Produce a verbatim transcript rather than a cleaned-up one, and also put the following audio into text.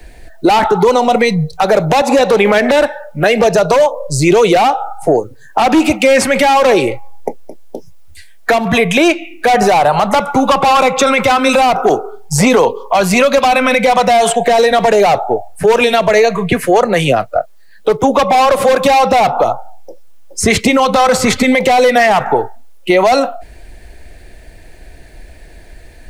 Last दो number में अगर बच गया तो रिमाइंडर, नहीं बचा तो जीरो या फोर। अभी के केस में क्या हो रही है, कंप्लीटली कट जा रहा है, मतलब टू का पावर एक्चुअल में क्या मिल रहा है आपको, जीरो। और जीरो के बारे में मैंने क्या बताया, उसको क्या लेना पड़ेगा आपको, फोर लेना पड़ेगा, क्योंकि फोर नहीं आता। तो टू का पावर फोर क्या होता है आपका, सिक्सटीन होता है। और सिक्सटीन में क्या लेना है आपको, केवल